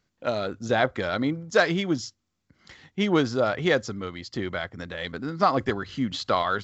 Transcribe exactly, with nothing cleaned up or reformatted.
uh, Zabka. I mean, he was he was uh, he had some movies too back in the day, but it's not like they were huge stars.